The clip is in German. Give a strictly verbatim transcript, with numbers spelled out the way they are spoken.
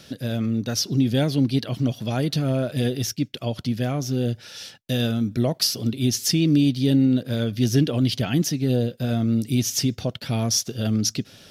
Ähm, das Universum geht auch noch weiter. Äh, es gibt auch diverse äh, Blogs und E S C-Medien. Äh, wir sind auch nicht der einzige ähm, E S C-Podcast. Ähm, es gibt